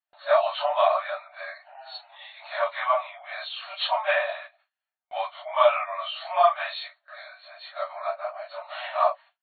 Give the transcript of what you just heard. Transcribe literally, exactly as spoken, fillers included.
어촌 마을이었는데 이 개혁 개방 이후에 수천 배, 뭐 누구 말로는 수만 배씩 그 전시가 올랐다고 할 정도니까